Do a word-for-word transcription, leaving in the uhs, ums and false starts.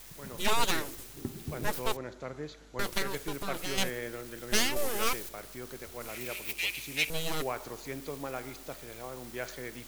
Bueno, y ahora, bueno, a todos buenas tardes. Bueno, ¿qué decir del partido de, del Lugo? El partido que te juega en la vida, porque muchísimo. cuatrocientos malaguistas que se llevaban un viaje de